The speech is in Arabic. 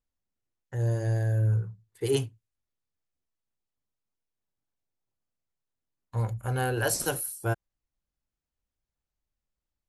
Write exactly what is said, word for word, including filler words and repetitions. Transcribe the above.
آه في ايه؟ اه انا للاسف.